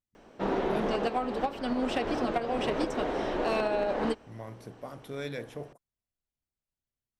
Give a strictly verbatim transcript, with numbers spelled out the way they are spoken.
D'avoir le droit finalement au chapitre, on n'a pas le droit au chapitre. Euh, on est... Mantık mantığı öyle çok